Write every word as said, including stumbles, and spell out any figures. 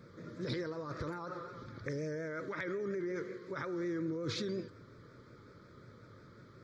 lix iyo labaatanaad waxaynu u nimi waxa weeye mooshin